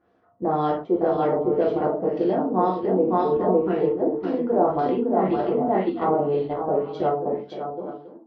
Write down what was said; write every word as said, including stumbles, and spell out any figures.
நான் அச்சுதனோட புத்தக பக்கத்துல மாங்கனி போட்டு படுத்து தூங்குற மாதிரி நடிக்கிறேன். அவன் என்ன படிச்சாலும்